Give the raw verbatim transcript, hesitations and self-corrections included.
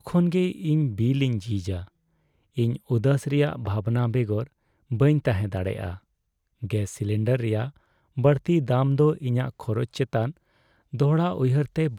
ᱠᱷᱚᱱᱜᱮ ᱤᱧ ᱵᱤᱞ ᱤᱧ ᱡᱷᱤᱡᱟ, ᱤᱧ ᱩᱫᱟᱹᱥ ᱨᱮᱭᱟᱜ ᱵᱷᱟᱵᱽᱱᱟ ᱵᱮᱜᱚᱨ ᱵᱟᱹᱧ ᱛᱟᱦᱮᱸ ᱫᱟᱲᱮᱭᱟᱜᱼᱟ ᱾ ᱜᱮᱥ ᱥᱤᱞᱤᱱᱰᱟᱨ ᱨᱮᱭᱟᱜ ᱵᱟᱹᱲᱛᱤ ᱫᱟᱢ ᱫᱚ ᱤᱧᱟᱹᱜ ᱠᱷᱚᱨᱚᱪ ᱪᱮᱛᱟᱱ ᱫᱚᱲᱦᱟ ᱩᱭᱦᱟᱹᱨᱛᱮ